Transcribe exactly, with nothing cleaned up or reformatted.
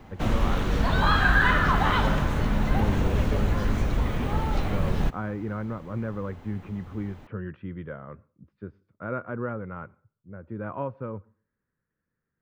I, you know, I'm not, I'm never like, dude, can you please turn your T V down? It's just, I'd, I'd rather not, not do that. Also,